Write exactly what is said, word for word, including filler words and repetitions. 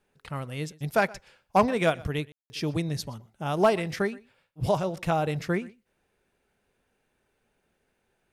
currently is. In fact, I'm going to go out and predict she'll win this one. Uh, late entry, wild card entry.